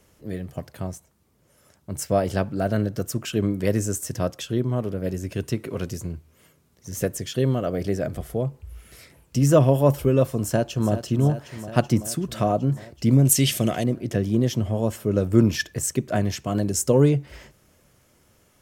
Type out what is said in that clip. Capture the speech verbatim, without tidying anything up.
wie den Podcast. Und zwar, ich habe leider nicht dazu geschrieben, wer dieses Zitat geschrieben hat oder wer diese Kritik oder diesen, diese Sätze geschrieben hat, aber ich lese einfach vor. Dieser Horror-Thriller von Sergio Martino hat die Zutaten, die man sich von einem italienischen Horror-Thriller wünscht. Es gibt eine spannende Story,